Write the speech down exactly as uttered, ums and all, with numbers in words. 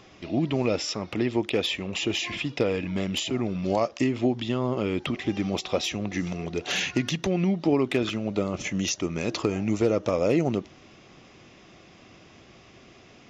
ou dont la simple évocation se suffit à elle-même, selon moi, et vaut bien euh, toutes les démonstrations du monde. Équipons-nous pour l'occasion d'un fumistomètre, un nouvel appareil, on